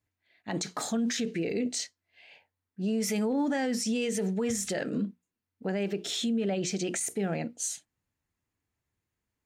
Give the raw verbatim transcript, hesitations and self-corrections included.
and to contribute using all those years of wisdom where they've accumulated experience.